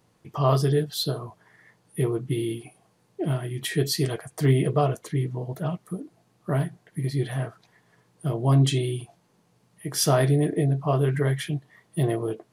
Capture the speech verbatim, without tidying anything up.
positive, so it would be uh, you should see like a three, about a three volt output, right? Because you'd have uh, one G exciting it in the positive direction, and it would